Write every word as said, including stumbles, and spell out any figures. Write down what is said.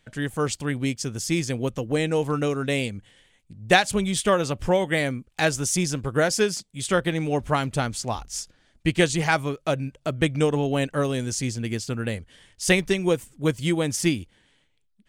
after your first three weeks of the season with the win over Notre Dame. That's when you start as a program, as the season progresses, you start getting more primetime slots because you have a, a, a big notable win early in the season against Notre Dame. Same thing with, with U N C.